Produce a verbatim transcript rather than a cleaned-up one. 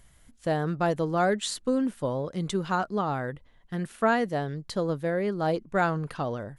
them by the large spoonful into hot lard and fry them till a very light brown color.